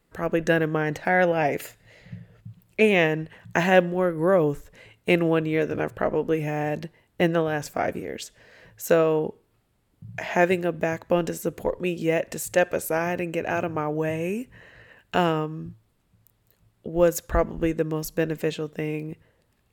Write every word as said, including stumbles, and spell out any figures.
probably done in my entire life. And I had more growth in one year than I've probably had in the last five years. So having a backbone to support me yet to step aside and get out of my way um, was probably the most beneficial thing